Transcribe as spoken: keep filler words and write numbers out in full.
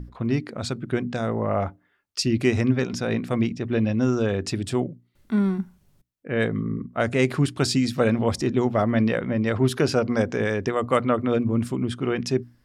kronik, og så begyndte der jo at tikke henvendelser ind fra medier, blandt andet øh, T V to. Mm. Øhm, og jeg kan ikke huske præcis, hvordan vores dialog var, men jeg, men jeg husker sådan, at øh, det var godt nok noget af en mundfuld. Nu skulle du ind til